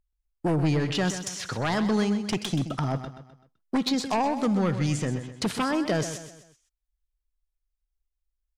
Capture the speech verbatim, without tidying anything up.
or we are just scrambling to keep up, which is all the more reason to find us